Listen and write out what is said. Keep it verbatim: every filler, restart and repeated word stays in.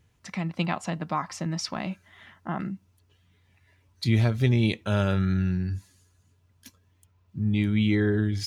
to kind of think outside the box in this way. Um, Do you have any um, New Year's